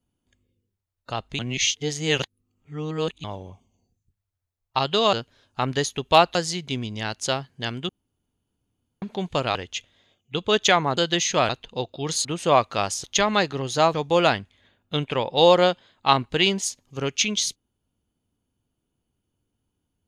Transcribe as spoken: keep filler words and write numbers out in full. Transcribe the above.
Capiniș dezir nouă. A doua am destupat azi dimineața, ne-am dus am cumpărat reci. După ce am adădeșoarat o curs dus-o acasă, cea mai grozavă obolani. Într-o oră am prins vreo cinci